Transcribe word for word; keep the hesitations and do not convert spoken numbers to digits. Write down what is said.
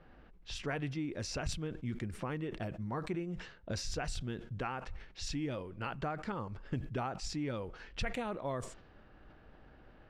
strategy assessment. You can find it at marketing assessment dot co, not .com, .co. Check out our